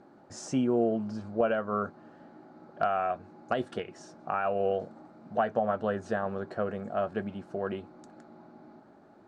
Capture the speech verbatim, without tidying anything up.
sealed whatever uh, knife case. I will wipe all my blades down with a coating of W D forty.